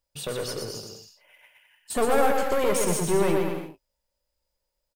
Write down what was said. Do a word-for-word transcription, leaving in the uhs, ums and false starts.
services. So what Artelius is doing